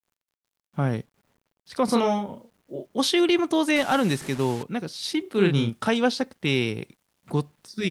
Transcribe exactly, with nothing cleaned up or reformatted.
はい。しかもその、お押し売りも当然あるんですけど、なんかシンプルに会話したくて、ごっつい